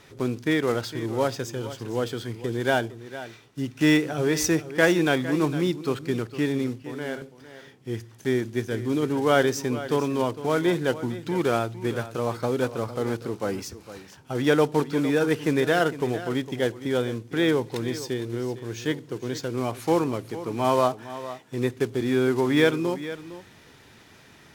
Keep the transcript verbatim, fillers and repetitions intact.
entero a las uruguayas y a los uruguayos en general, y que a veces caen algunos mitos que nos quieren imponer este, desde algunos lugares en torno a cuál es la cultura de las trabajadoras trabajadoras en nuestro país. Había la oportunidad de generar como política activa de empleo con ese nuevo proyecto, con esa nueva forma que tomaba en este periodo de gobierno,